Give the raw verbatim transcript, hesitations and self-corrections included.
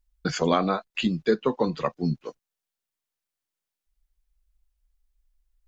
venezolana Quinteto Contrapunto.